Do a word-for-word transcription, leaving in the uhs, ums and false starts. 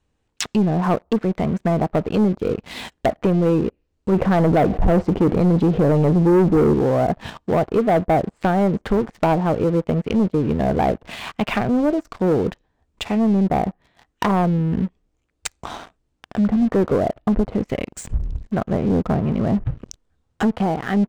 you know, how everything's made up of energy, but then we we kind of like persecute energy healing as woo-woo or whatever, but science talks about how everything's energy, you know, like, I can't remember what it's called, I'm trying to remember, um, I'm gonna Google it, I'll be two secs, not that you're going anywhere. Okay, I'm